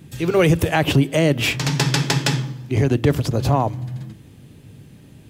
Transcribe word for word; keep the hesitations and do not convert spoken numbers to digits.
Even when I hit the actually edge, you hear the difference in the tom.